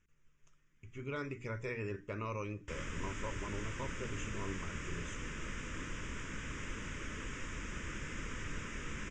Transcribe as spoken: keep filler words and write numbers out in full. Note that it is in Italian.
I più grandi crateri del pianoro interno formano una coppia vicino al margine sud.